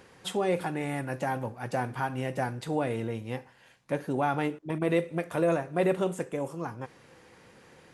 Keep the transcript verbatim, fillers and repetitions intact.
ช่วยคะแนนอาจารย์บอกอาจารย์พาร์ทนี้อาจารย์ช่วยอะไรอย่างเงี้ยก็คือว่าไม่ไม่ไม่ได้ไม่เขาเรียกอะไรไม่ได้เพิ่มสเกลข้างหลังอะ